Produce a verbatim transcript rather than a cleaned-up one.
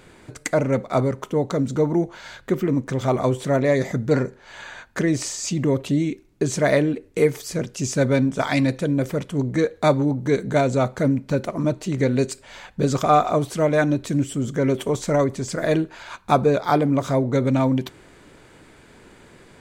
تقرب أبركتو كم زقبرو كفل مكلخال أستراليا يحبر كريس سيدوتي إسرائيل إف سبعة وثلاثين زعينة نفرت وق أبو غازا كم تتقمت يقلت بزخاء أستراليا نتنسوز قلت أسراويت إسرائيل أب عالم لخاو قبناو